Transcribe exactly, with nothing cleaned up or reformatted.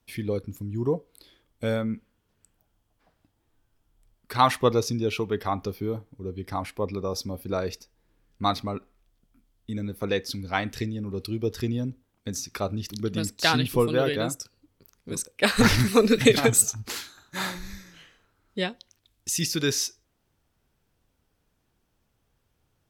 vielen Leuten vom Judo. Ähm, Kampfsportler sind ja schon bekannt dafür, oder wir Kampfsportler, dass wir vielleicht manchmal in eine Verletzung reintrainieren oder drüber trainieren, wenn es gerade nicht unbedingt sinnvoll wäre. Du weißt gar nicht, wovon du redest. Ja. Siehst du das